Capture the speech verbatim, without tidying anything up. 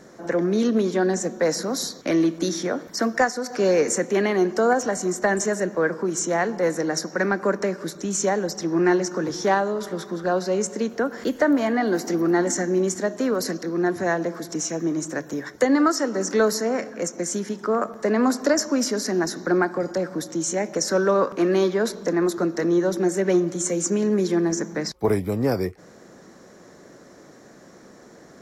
cuatro mil millones de pesos en litigio. Son casos que se tienen en todas las instancias del Poder Judicial, desde la Suprema Corte de Justicia, los tribunales colegiados, los juzgados de distrito y también en los tribunales administrativos, el Tribunal Federal de Justicia Administrativa. Tenemos el desglose específico, tenemos tres juicios en la Suprema Corte de Justicia, que solo en ellos tenemos contenidos más de veintiséis mil millones de pesos. Por ello añade